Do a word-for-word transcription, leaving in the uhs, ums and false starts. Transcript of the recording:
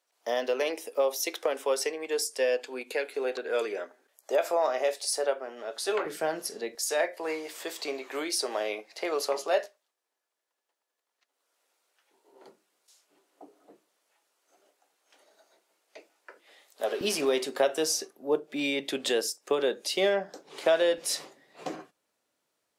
and a length of six point four centimeters that we calculated earlier. Therefore, I have to set up an auxiliary fence at exactly fifteen degrees on my table saw sled. Now the easy way to cut this would be to just put it here, cut it,